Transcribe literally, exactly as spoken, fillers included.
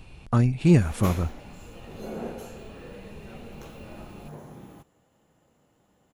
I hear, Father.